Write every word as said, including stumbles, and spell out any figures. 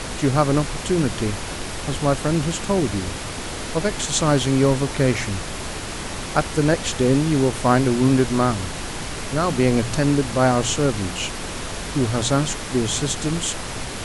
you have an opportunity, as my friend has told you, of exercising your vocation. At the next inn you will find a wounded man, now being attended by our servants, who has asked the assistance